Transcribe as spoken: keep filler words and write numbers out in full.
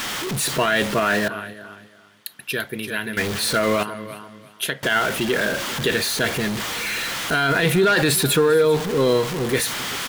inspired by uh, Japanese anime. So um, check that out if you get a, get a second. Um, and if you like this tutorial, or I guess